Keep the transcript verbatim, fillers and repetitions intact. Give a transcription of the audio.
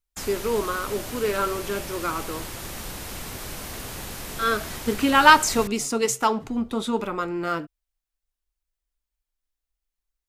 in Roma oppure l'hanno già giocato? Ah, perché la Lazio ho visto che sta un punto sopra, mannaggia.